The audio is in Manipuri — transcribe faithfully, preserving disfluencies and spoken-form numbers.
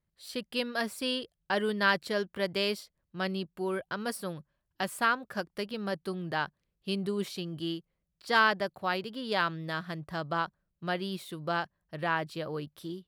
ꯁꯤꯛꯀꯤꯝ ꯑꯁꯤ ꯑꯔꯨꯅꯥꯆꯜ ꯄ꯭ꯔꯗꯦꯁ, ꯃꯅꯤꯄꯨꯔ ꯑꯃꯁꯨꯡ ꯑꯁꯥꯝ ꯈꯛꯇꯒꯤ ꯃꯇꯨꯡꯗ ꯍꯤꯟꯗꯨꯁꯤꯡꯒꯤ ꯆꯥꯗ ꯈ꯭ꯋꯥꯏꯗꯒꯤ ꯌꯥꯝꯅ ꯍꯟꯊꯕ ꯃꯔꯤꯁꯨꯕ ꯔꯥꯖ꯭ꯌ ꯑꯣꯏꯈꯤ꯫